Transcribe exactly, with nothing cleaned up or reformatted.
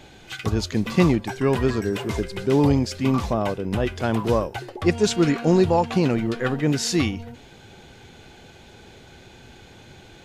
It has continued to thrill visitors with its billowing steam cloud and nighttime glow. If this were the only volcano you were ever going to see,